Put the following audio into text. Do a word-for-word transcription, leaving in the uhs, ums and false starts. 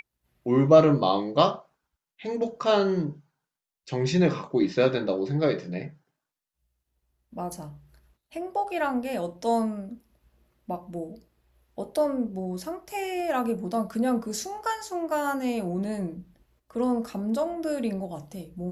올바른 마음과 행복한 정신을 갖고 있어야 된다고 생각이 드네. 맞아. 행복이란 게 어떤, 막 뭐, 어떤 뭐 상태라기보단 그냥 그 순간순간에 오는 그런 감정들인 것 같아.